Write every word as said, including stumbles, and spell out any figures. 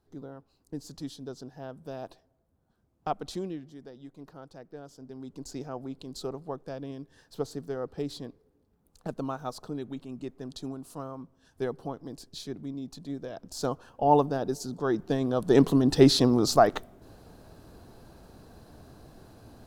particular institution doesn't have that opportunity to do that, you can contact us, and then we can see how we can sort of work that in, especially if they're a patient at the My House Clinic, we can get them to and from their appointments should we need to do that. So all of that is a great thing of the implementation was like